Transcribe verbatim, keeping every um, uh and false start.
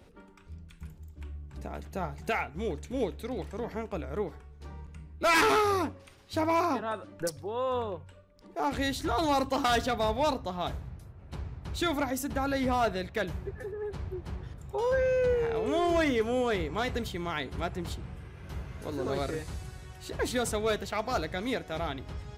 تعال تعال تعال موت موت روح روح انقلع روح. لا شباب هذا دبوه يا اخي شلون ورطه هاي شباب ورطه هاي. شوف راح يسد علي هذا الكلب. موي موي ما تمشي معي ما تمشي والله. لا وري شنو شو سويت ايش عبالك امير تراني.